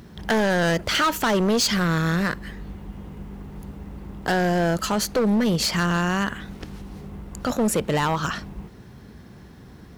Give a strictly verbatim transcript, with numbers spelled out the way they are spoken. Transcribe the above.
เอ่อถ้าไฟไม่ช้าเอ่อคอสตูมไม่ช้าก็คงเสร็จไปแล้วอะค่ะ